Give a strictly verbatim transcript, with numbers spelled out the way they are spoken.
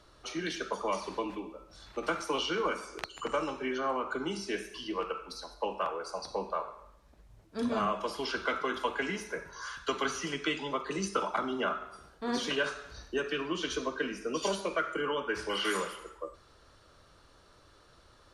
Училище по классу Бандуга. Но так сложилось, когда нам приезжала комиссия с Киева, допустим, в Полтаву, я сам с Полтавы, угу. а, послушать, как поют вокалисты, то просили петь не вокалистов, а меня. Угу. Потому что я, я пел лучше, чем вокалисты. Ну просто так природой сложилось такое.